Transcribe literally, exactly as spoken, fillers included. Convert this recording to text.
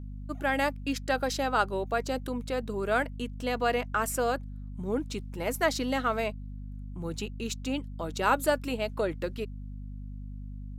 पाळीव प्राण्याक इश्ट कशें वागोवपाचें तुमचें धोरण इतलें बरें आसत म्हूण चिंतलेंच नाशिल्लें हावें. म्हजी इश्टीण अजाप जातली हें कळटकीर.